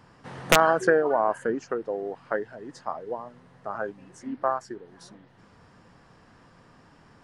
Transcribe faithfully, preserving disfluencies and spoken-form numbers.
家姐話翡翠道係喺柴灣，但係唔知巴士路線